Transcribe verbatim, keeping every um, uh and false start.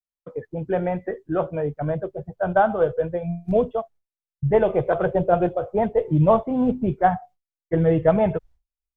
porque simplemente los medicamentos que se están dando dependen mucho de lo que está presentando el paciente y no significa que el medicamento